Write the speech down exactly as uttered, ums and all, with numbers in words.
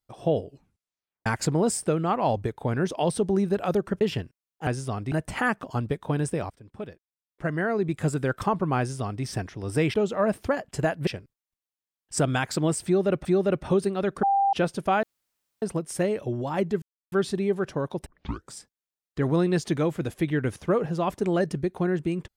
whole. Maximalists, though not all Bitcoiners, also believe that other crypto is on an attack on Bitcoin, as they often put it, primarily because of their compromises on decentralization. Those are a threat to that vision. Some maximalists feel that feel that opposing other crypto justifies, let's say, a wide diversity of rhetorical tactics. Their willingness to go for the figurative throat has often led to Bitcoiners being